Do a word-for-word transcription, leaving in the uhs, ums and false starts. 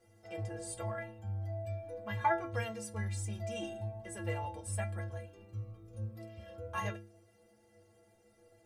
into the story. My Heart of Brandisware C D is available separately. I have